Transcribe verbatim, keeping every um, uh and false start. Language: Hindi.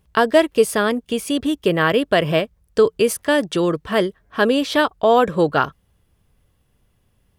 अगर किसान किसी भी किनारे पर है तो इसका जोड़फल हमेशा ऑड होगा।